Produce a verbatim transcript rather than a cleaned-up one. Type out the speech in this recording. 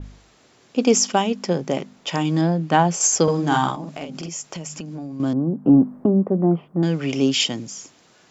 It is vital that China does so now at this testing moment in international relations.